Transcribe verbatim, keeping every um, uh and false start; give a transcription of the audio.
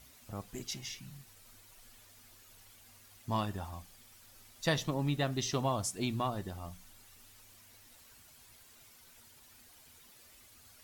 را بچشیم. مائده ها، چشم امیدم به شماست ای مائده ها.